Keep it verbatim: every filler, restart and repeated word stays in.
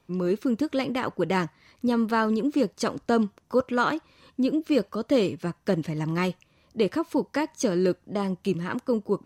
mới phương thức lãnh đạo của Đảng nhằm vào những việc trọng tâm, cốt lõi, những việc có thể và cần phải làm ngay để khắc phục các trở lực đang kìm hãm công cuộc